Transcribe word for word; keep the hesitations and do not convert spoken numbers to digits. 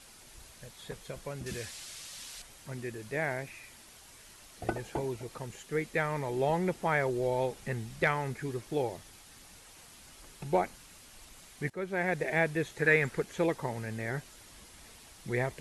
that sits up under the under the dash, and this hose will come straight down along the firewall and down through the floor. But because I had to add this today and put silicone in there, we have to